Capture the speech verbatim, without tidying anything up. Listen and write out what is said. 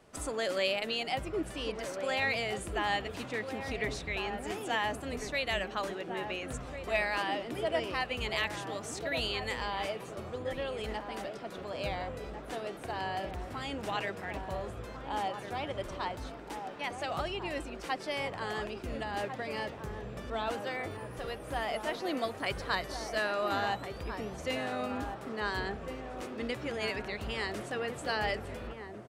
Absolutely. I mean, as you can see, Displayer is uh, the future of computer screens. It's uh, something straight out of Hollywood movies, where uh, instead of having an actual screen, uh, it's literally nothing but touchable air. So it's uh, fine water particles. Uh, it's right at the touch. Yeah. So all you do is you touch it. Um, you can uh, bring up browser. So it's uh, it's actually multi-touch. So uh, you can zoom, and, uh, manipulate it with your hand. So it's uh, it's